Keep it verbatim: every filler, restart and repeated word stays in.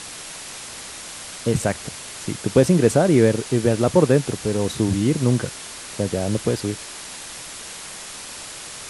Exacto. Sí, tú puedes ingresar y ver, y verla por dentro, pero subir nunca. O sea, ya no puedes subir.